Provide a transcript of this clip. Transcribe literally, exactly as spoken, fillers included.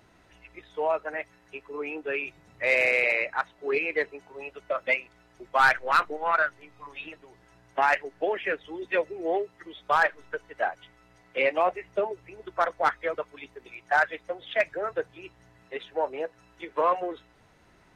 Viçosa, né? Incluindo aí é, as Coelhas, incluindo também o bairro Amoras, incluindo o bairro Bom Jesus e alguns outros bairros da cidade. É, nós estamos indo para o quartel da Polícia Militar, já estamos chegando aqui neste momento e vamos